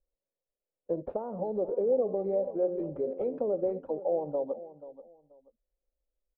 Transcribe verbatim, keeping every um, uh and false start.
In twahûndert euro biljet wurdt yn gjin inkelde winkel oannommen.